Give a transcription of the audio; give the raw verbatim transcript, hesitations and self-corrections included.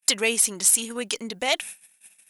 racing to see who would get into bed